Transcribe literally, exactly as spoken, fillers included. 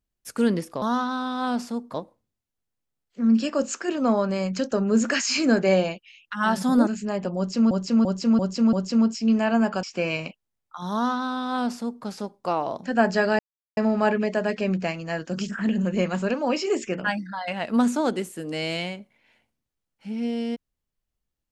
作るんですか？ああー、そっか。うん、結構作るのをね、ちょっと難しいので、ああ、あの、そうなん、温度しないともちもちもちもちもちもちもちにならなかったして、ああ、そっかそっか。ただじゃがいも丸めただけみたいになる時があるので、まあそれも美味しいですけど。はいはいはい。まあそうですね。へえ。